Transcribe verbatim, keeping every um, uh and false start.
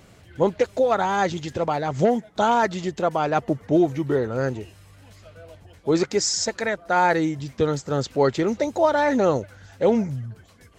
Vamos ter coragem de trabalhar, vontade de trabalhar pro povo de Uberlândia. Coisa que esse secretário aí de transporte, ele não tem coragem, não. É um